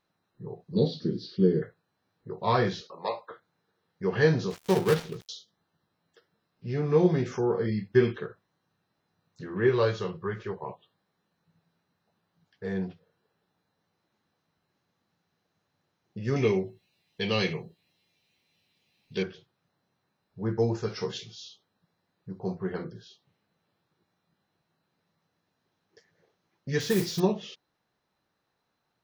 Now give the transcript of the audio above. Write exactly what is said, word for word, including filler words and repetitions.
Your nostrils flare, your eyes amok, your hands are so restless. You know me for a bilker. You realize I'll break your heart. And you know, and I know, that we both are choiceless. You comprehend this. You see, it's not